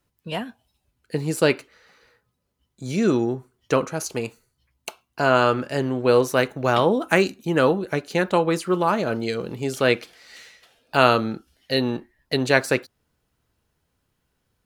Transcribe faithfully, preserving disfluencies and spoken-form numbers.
Yeah. And he's like, you don't trust me. Um, and Will's like, well, I, you know, I can't always rely on you. And he's like, um, and, and Jack's like,